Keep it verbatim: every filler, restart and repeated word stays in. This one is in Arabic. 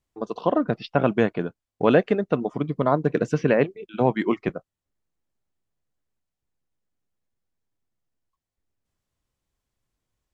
لما تتخرج هتشتغل بيها كده، ولكن انت المفروض يكون عندك الاساس العلمي اللي هو بيقول كده.